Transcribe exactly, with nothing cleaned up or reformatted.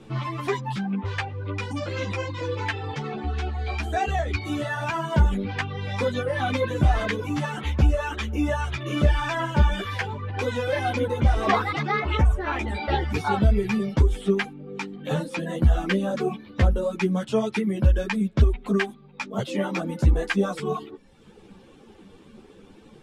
My truck, give me the beat to crew. Watch your mammy to me, as well.